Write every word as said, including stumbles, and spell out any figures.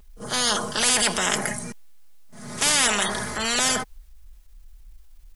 E. Ladybug. M. Monkey.